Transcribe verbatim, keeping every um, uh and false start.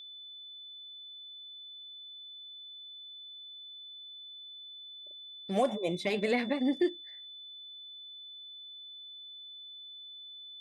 مدمن شاي بلبن.